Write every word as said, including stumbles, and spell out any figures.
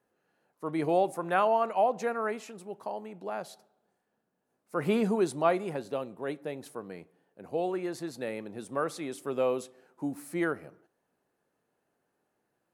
For behold, from now on all generations will call me blessed. For he who is mighty has done great things for me, and holy is his name, and his mercy is for those who fear him.